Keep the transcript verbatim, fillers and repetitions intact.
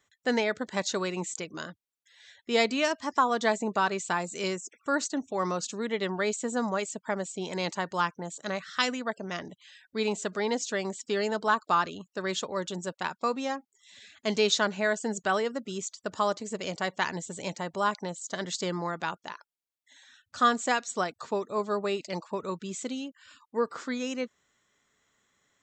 then they are perpetuating stigma. The idea of pathologizing body size is, first and foremost, rooted in racism, white supremacy, and anti-Blackness, and I highly recommend reading Sabrina String's Fearing the Black Body, The Racial Origins of Fat Phobia, and Deshaun Harrison's Belly of the Beast, The Politics of Anti-Fatness as Anti-Blackness to understand more about that. Concepts like, quote, overweight and, quote, obesity were created